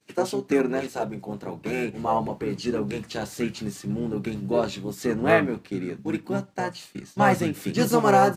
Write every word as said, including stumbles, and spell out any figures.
que tá solteiro, né? Ele sabe encontrar alguém, uma alma perdida, alguém que te aceite nesse mundo, alguém que goste de você, não é, meu querido? Por enquanto tá difícil. Mas enfim, Dia dos Namorados